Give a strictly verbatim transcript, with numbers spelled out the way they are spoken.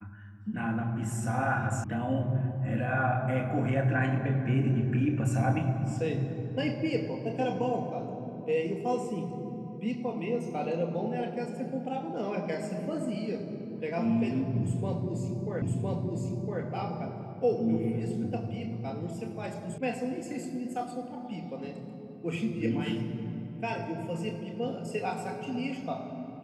na, na pissarra, assim. Então era é, correr atrás de pepeta e de pipa, sabe? Sei. Não, e pipa, até que era bom, cara. É, eu falo assim, pipa mesmo, cara, era bom, não era aquela que você comprava, não, era aquela que você fazia. Pegava um os bambuzinhos, os bambuzinhos cortava, cara. Ou, eu fiz muita pipa, cara, não você faz. Começa, eu nem sei se o menino sabe soltar pipa, né? Hoje em dia, mas, cara, eu fazia pipa, sei lá, saco de lixo, cara.